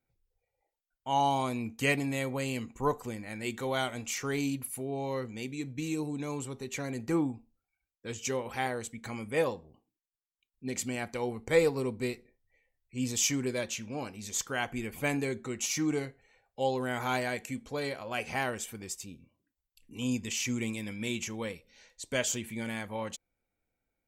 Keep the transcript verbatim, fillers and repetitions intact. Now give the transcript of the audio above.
on getting their way in Brooklyn and they go out and trade for maybe a Beal, who knows what they're trying to do, does Joe Harris become available? Knicks may have to overpay a little bit. He's a shooter that you want. He's a scrappy defender, good shooter, all-around high I Q player. I like Harris for this team. Need the shooting in a major way, especially if you're going to have R J